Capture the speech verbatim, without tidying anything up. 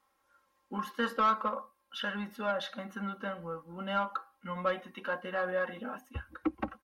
Ustez doako zerbitzua eskaintzen duten webguneok nonbaitetik atera behar irabaziak.